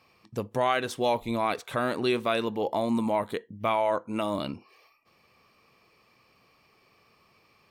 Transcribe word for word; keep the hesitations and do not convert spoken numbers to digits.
the brightest walking lights currently available on the market, bar none.